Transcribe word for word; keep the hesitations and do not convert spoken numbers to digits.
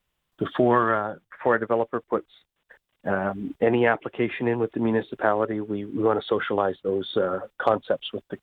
before uh, before a developer puts um, any application in with the municipality, we, we want to socialize those uh, concepts with the